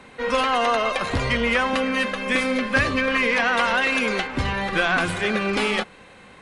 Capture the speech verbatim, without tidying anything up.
كل يوم بتندهلي يا عيني تعزمني